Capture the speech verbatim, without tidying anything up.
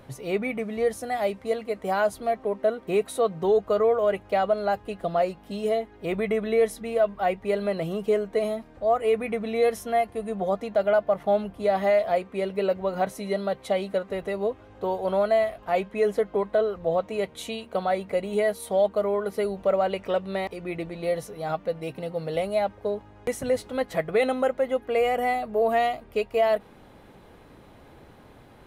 AB de Villiers ने IPL के इतिहास में टोटल एक सौ दो करोड़ और इक्यावन लाख की कमाई की है। एबी डिविलियर्स भी अब आईपीएल में नहीं खेलते हैं और एबी डिविलियर्स ने क्योंकि बहुत ही तगड़ा परफॉर्म किया है, आईपीएल के लगभग हर सीजन में अच्छा ही करते थे वो, तो उन्होंने आईपीएल से टोटल बहुत ही अच्छी कमाई करी है। सौ करोड़ से ऊपर वाले क्लब में एबी डिविलियर्स यहाँ पे देखने को मिलेंगे आपको। इस लिस्ट में छठवें नंबर पे जो प्लेयर हैं वो हैं केकेआर